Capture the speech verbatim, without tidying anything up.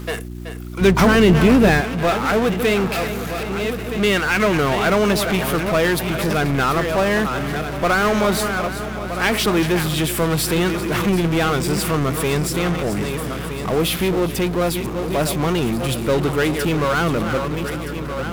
they're trying to do that, but I would think, man, I don't know. I don't want to speak for players because I'm not a player, but I almost, actually, this is just from a stand, I'm going to be honest, this is from a fan standpoint. I wish people would take less less money and just build a great team around them, but